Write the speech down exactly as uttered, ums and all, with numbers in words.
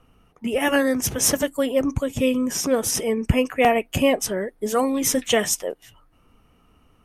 The evidence specifically implicating snus in pancreatic cancer is only suggestive.